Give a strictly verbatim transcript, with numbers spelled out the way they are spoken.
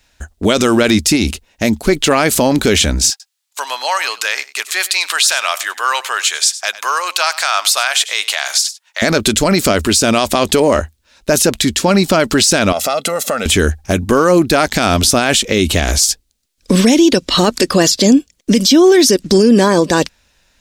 weather-ready teak, and quick-dry foam cushions. For Memorial Day, get fifteen percent off your Burrow purchase at burrow.com slash ACAST and up to twenty-five percent off outdoor. That's up to twenty-five percent off outdoor furniture at burrow.com slash ACAST. Ready to pop the question? The jewelers at Blue Nile dot com